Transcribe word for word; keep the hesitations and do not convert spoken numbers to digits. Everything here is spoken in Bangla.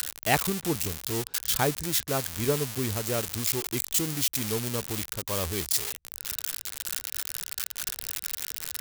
এখন পর্যন্ত সাঁইত্রিশ লাখ বিরানব্বই হাজার দুশো একচল্লিশটি নমুনা পরীক্ষা করা হয়েছে।